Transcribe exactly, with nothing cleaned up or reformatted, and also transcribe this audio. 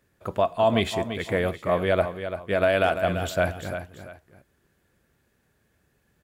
vaikkapa amishit tekee, jotka on vielä, vielä elää tämmöisessä ehkä